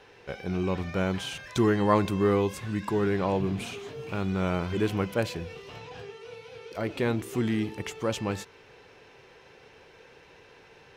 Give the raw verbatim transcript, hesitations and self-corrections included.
in a lot of bands, touring around the world, recording albums, and uh, it is my passion. I can't fully express myself.